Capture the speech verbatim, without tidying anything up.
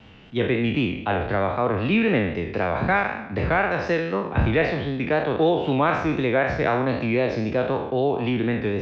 y a permitir a los trabajadores libremente trabajar, dejar de hacerlo, afiliarse a un sindicato o sumarse y plegarse a una actividad del sindicato o libremente